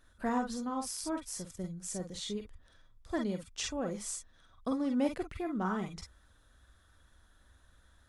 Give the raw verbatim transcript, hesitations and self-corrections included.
"Crabs and all sorts of things," said the sheep. "Plenty of choice. Only make up your mind."